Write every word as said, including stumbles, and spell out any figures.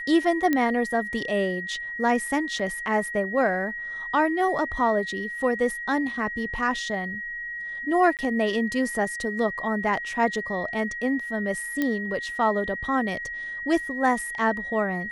Even the manners of the age, licentious as they were, are no apology for this unhappy passion, nor can they induce us to look on that tragical and infamous scene which followed upon it with less abhorrence.